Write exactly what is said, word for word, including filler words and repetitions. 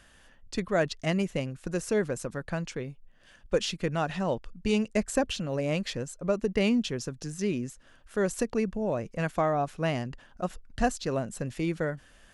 to grudge anything for the service of her country, but she could not help being exceptionally anxious about the dangers of disease for a sickly boy in a far-off land of pestilence and fever.